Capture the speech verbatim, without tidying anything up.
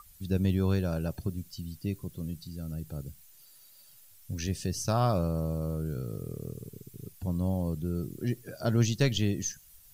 d'améliorer la, la productivité quand on utilise un iPad. Donc j'ai fait ça euh, pendant de à Logitech. J'ai